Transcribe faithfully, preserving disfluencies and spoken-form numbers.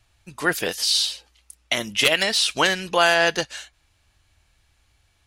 Griffiths and Janice Winblad.